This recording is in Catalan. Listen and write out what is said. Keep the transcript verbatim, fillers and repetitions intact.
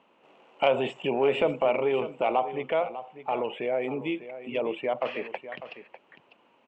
Es distribueixen per rius de l'Àfrica, a l'Oceà Índic i a l'Oceà Pacífic.